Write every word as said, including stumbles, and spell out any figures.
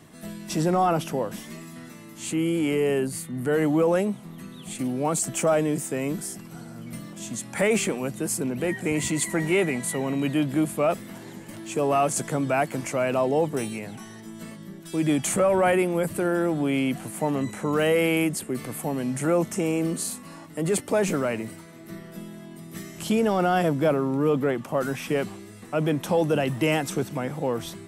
She's an honest horse. She is very willing. She wants to try new things. She's patient with us, and the big thing is she's forgiving. So when we do goof up, she'll allow us to come back and try it all over again. We do trail riding with her, we perform in parades, we perform in drill teams, and just pleasure riding. Keno and I have got a real great partnership. I've been told that I dance with my horse.